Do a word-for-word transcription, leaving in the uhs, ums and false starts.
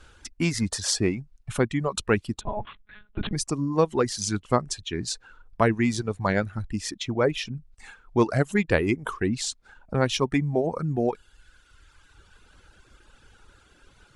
It's easy to see, if I do not break it off, that Mister Lovelace's advantages, by reason of my unhappy situation, will every day increase, and I shall be more and more